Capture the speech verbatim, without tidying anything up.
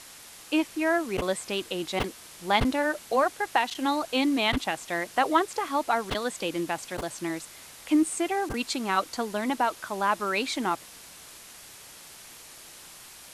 If you're a real estate agent, lender, or professional in Manchester that wants to help our real estate investor listeners, consider reaching out to learn about collaboration opportunities.